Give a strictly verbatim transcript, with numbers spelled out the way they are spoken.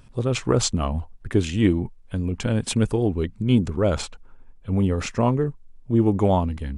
Let us rest now, because you and Lieutenant Smith Oldwick need the rest, and when you are stronger, we will go on again."